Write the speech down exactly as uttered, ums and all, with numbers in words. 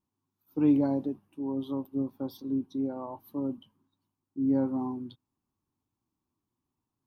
Free guided tours of the facility are offered year-round.